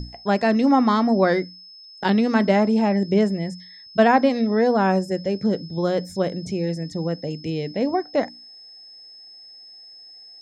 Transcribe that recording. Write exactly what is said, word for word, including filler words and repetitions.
Like, I knew my mama worked. I knew my daddy had a business, but I didn't realize that they put blood, sweat, and tears into what they did. They worked their